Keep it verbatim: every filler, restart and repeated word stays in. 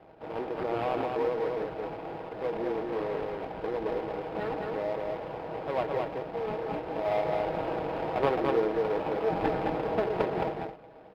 I like it.